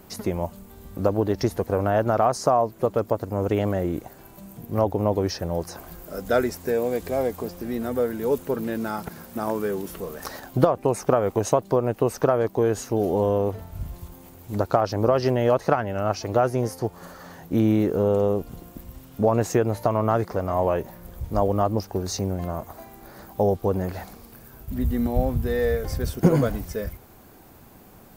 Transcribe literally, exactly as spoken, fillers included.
da bude čistokrvna jedna rasa, ali zato je potrebno vrijeme i mnogo, mnogo više novca. Da li ste ove krave koje ste vi nabavili otporne na, na ove uslove? Da, to su krave koje su otporne, to su krave koje su, da kažem, rođene i othranjene na našem gazdinstvu i one su jednostavno navikle na, ovaj, na ovu nadmorsku visinu i na ovo podneblje. Vidimo ovdje sve su čobanice.